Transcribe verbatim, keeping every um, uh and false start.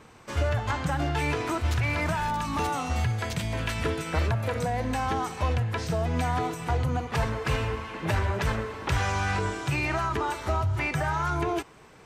Akan ikut irama karena terlena oleh pesona alunan kopi dan irama kopi dan